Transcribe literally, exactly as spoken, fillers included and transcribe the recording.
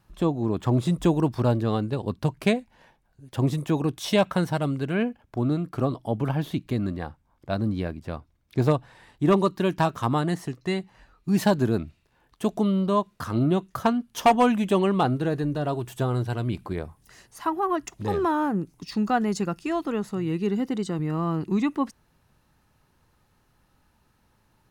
정신적으로 정신적으로 불안정한데 어떻게 정신적으로 취약한 사람들을 보는 그런 업을 할 수 있겠느냐라는 이야기죠. 그래서 이런 것들을 다 감안했을 때 의사들은 조금 더 강력한 처벌 규정을 만들어야 된다라고 주장하는 사람이 있고요. 상황을 조금만 네. 중간에 제가 끼어들여서 얘기를 해드리자면 의료법